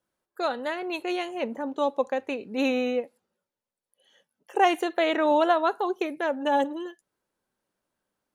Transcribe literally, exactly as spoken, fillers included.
ก่อนหน้านี้ก็ยังเห็นทำตัวปกติดี ใครจะไปรู้ล่ะว่าเขาคิดแบบนั้นน่ะ